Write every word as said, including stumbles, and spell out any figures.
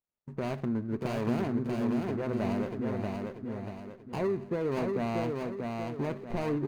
back and the guy around, forget about it, forget about it, forget about it. I would say like, uh, let's tell